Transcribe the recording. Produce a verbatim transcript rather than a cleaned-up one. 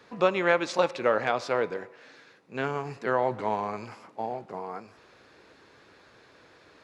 bunny rabbits left at our house, are there? No, they're all gone, all gone.